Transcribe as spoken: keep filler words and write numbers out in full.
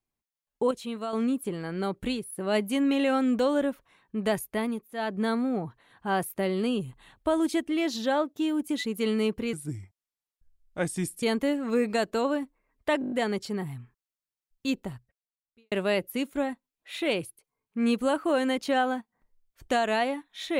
Очень волнительно, но приз в один миллион долларов достанется одному, а остальные получат лишь жалкие утешительные призы. Ассистенты, вы готовы? Тогда начинаем. Итак, первая цифра — шесть. Неплохое начало. Вторая — шесть.